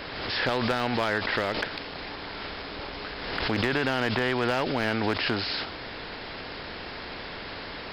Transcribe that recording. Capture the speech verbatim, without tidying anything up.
It's held down by our truck. We did it on a day without wind, which is